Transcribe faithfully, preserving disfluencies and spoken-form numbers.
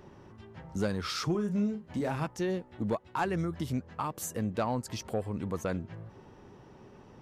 seine Schulden, die er hatte, über alle möglichen Ups and Downs gesprochen, über sein